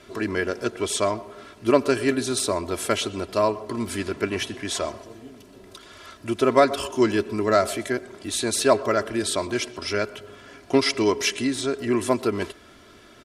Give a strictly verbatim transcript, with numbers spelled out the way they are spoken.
Primeira atuação durante a realização da festa de Natal promovida pela instituição. Do trabalho de recolha etnográfica, essencial para a criação deste projeto, constou a pesquisa e o levantamento